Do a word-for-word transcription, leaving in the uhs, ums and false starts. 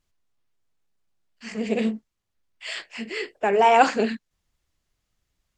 Tào lao.